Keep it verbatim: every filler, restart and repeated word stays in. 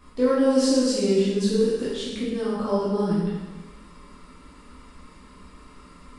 There were no associations with it that she could now call to mind.